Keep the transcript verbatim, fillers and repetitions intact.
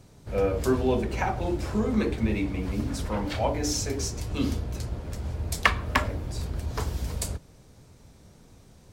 Uh, approval of the Capital Improvement Committee meetings from August sixteenth.